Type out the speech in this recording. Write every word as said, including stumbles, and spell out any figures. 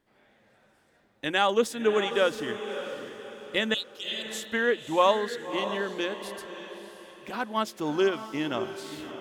And now listen to what he does here. And that Spirit dwells in your midst. God wants to live in us.